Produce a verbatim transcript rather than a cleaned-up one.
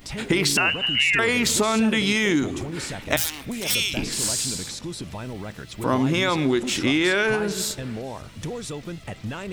He said, grace unto you, and we have the best selection of exclusive vinyl records from him which is, and more. Doors open at nine